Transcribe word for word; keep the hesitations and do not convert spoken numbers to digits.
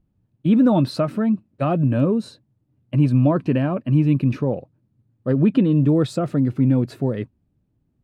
Even though I'm suffering, God knows, and he's marked it out, and he's in control, right? We can endure suffering if we know it's for a